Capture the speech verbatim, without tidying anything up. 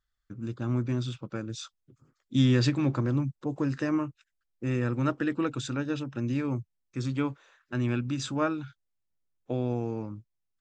le quedan muy bien esos papeles. Y así como cambiando un poco el tema, eh, ¿alguna película que usted le haya sorprendido, qué sé yo, a nivel visual o